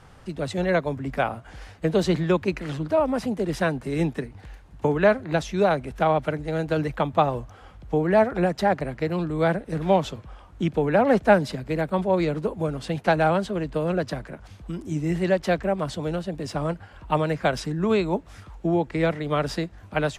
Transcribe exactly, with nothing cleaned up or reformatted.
La situación era complicada. Entonces, lo que resultaba más interesante entre poblar la ciudad, que estaba prácticamente al descampado, poblar la chacra, que era un lugar hermoso, y poblar la estancia, que era campo abierto, bueno, se instalaban sobre todo en la chacra. Y desde la chacra más o menos empezaban a manejarse. Luego hubo que arrimarse a la ciudad.